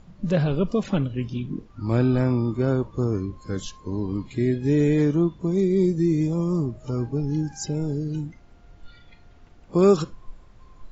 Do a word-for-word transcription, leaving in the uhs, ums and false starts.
د هغه په فن غږیږو. ملنګه په کچکول کې دې روپۍ دی او په بل څه